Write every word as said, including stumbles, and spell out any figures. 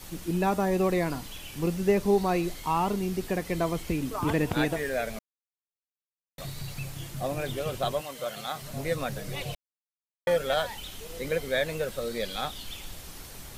ഇല്ലാതായതോടെയാണ് മൃതദേഹവുമായി ആറ് നീന്തിക്കിടക്കേണ്ട അവസ്ഥയിൽ ഇവരെത്തിയത്. அவங்களுக்கு ஒரு சபை கொண்டு வரணும்னா முடிய மாட்டேங்குது. எங்களுக்கு வேணுங்கிற சௌகரியம்லாம்